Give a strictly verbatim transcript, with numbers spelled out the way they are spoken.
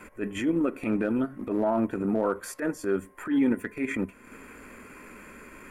The Jumla kingdom belonged to the more extensive pre-unification